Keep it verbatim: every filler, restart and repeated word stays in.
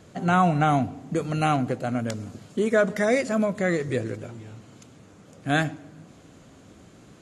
Naung naung, duk menaung ke tanah dama. Jika berkarit sama karit biasa dah. Ha?